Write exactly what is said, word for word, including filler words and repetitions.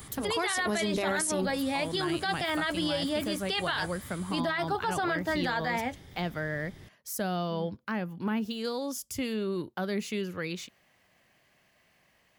इतनी ज्यादा परेशान हो गई है कि उनका कहना भी यही है जिसके पास विधायकों का समर्थन ज्यादा है ever. So I have my heels to other shoes ratio.